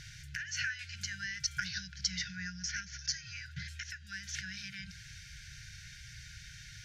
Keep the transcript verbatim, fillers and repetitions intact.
That is how you can do it. I hope the tutorial was helpful to you. If it was, go ahead and